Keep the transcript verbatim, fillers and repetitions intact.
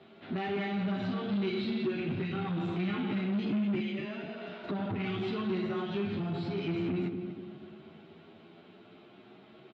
La réalisation d'une étude de référence ayant permis une meilleure compréhension des enjeux fonciers et spécifiques